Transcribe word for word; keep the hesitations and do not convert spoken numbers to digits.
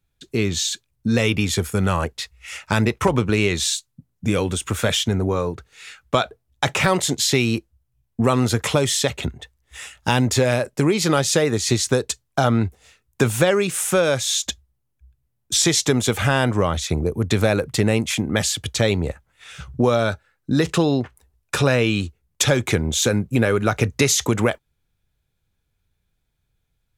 is ladies of the night, and it probably is the oldest profession in the world. But accountancy runs a close second. And uh, the reason I say this is that um, the very first systems of handwriting that were developed in ancient Mesopotamia were little clay tokens, and, you know, like a disc would rep